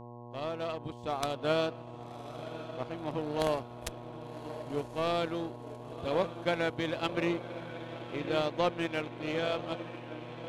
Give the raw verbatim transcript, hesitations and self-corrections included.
قال أبو السعادات رحمه الله: يقال توكل بالأمر إذا ضمن القيامة